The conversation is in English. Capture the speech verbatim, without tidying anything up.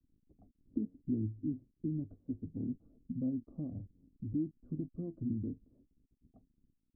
This place is inaccessible by car due to the broken bridge.